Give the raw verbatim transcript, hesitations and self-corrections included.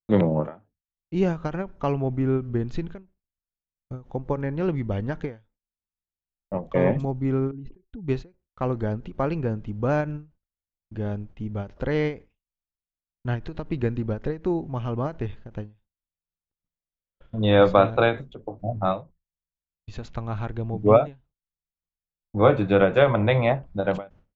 Memang murah. Iya, karena kalau mobil bensin kan eh, komponennya lebih banyak ya. Kalau Oke. mobil listrik tuh biasanya kalau ganti paling ganti ban, ganti baterai. Nah, itu tapi ganti baterai itu mahal banget ya katanya. Ya, Bisa baterai itu cukup mahal. bisa setengah harga Gua, mobilnya. gua jujur aja mending ya daripada.